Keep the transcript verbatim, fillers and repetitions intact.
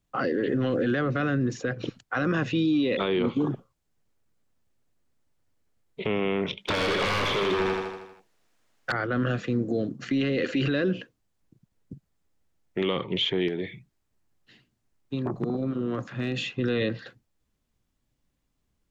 المو- اللعبة فعلا مش سهلة. عالمها فيه ايوه. نجوم. امم تقريبا عشان. عالمها فيه نجوم، فيه فيه هلال. لا مش هي دي. فيه نجوم وما فيهاش هلال.